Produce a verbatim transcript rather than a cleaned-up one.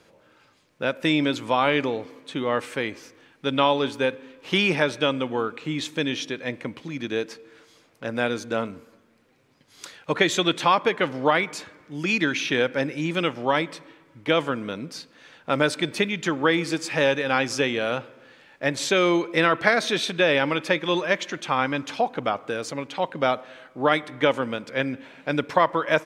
That theme is vital to our faith. The knowledge that He has done the work, He's finished it and completed it, and that is done. Okay, so the topic of right leadership and even of right government um, has continued to raise its head in Isaiah. And so in our passage today, I'm going to take a little extra time and talk about this. I'm going to talk about right government and, and the proper ethics